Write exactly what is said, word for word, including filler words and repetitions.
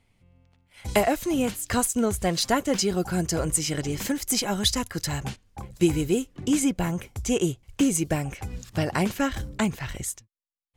Eröffne jetzt kostenlos dein Starter-Girokonto und sichere dir fünfzig Euro Startguthaben. w w w punkt easybank punkt d e. Easybank, weil einfach einfach ist.